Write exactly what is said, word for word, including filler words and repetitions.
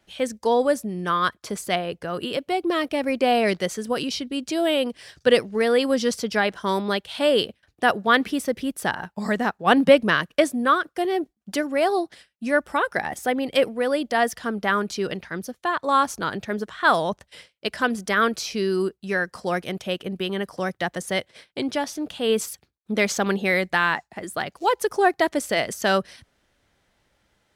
his goal was not to say, go eat a Big Mac every day, or this is what you should be doing. But it really was just to drive home like, hey, that one piece of pizza or that one Big Mac is not going to derail your progress. I mean, it really does come down to, in terms of fat loss, not in terms of health, it comes down to your caloric intake and being in a caloric deficit. And just in case there's someone here that is like, what's a caloric deficit? So